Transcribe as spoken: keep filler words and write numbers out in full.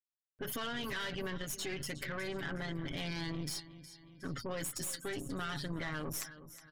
The following argument is due to Karim Amin and employs discrete martingales.